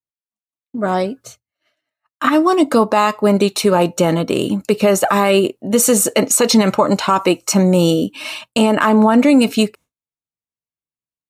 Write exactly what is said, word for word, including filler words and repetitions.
Right. I want to go back, Wendy, to identity, because I this is such an important topic to me. And I'm wondering if you